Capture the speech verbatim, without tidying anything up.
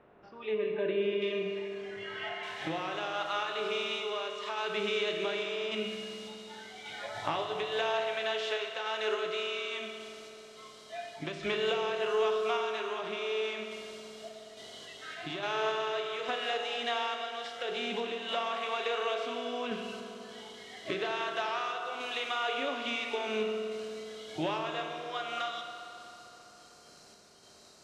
रसूलिहिल करीम व अला आलिहि व अस्हाबिहि अजमईन। औज़ु बिल्लाहि मिनश शैतानिर रजीम। बिस्मिल्लाहिर रहमानिर रहीम। या अय्युहल्लज़ीना आमनु इस्तजीबू लिल्लाहि व लिर्रसूल इज़ा दआकुम लिमा युहयीकुम वअलमू